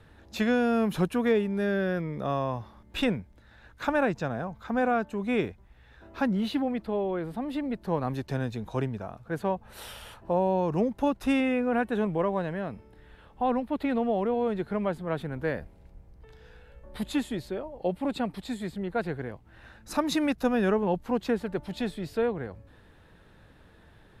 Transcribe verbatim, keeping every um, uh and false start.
지금 저쪽에 있는 어, 핀 카메라 있잖아요. 카메라 쪽이 한 이십오 미터에서 삼십 미터 남짓 되는 지금 거리입니다. 그래서 어, 롱퍼팅을 할 때 저는 뭐라고 하냐면 아, 롱퍼팅이 너무 어려워요, 이제 그런 말씀을 하시는데, 붙일 수 있어요? 어프로치 하면 붙일 수 있습니까? 제가 그래요. 삼십 미터면 여러분 어프로치 했을 때 붙일 수 있어요? 그래요.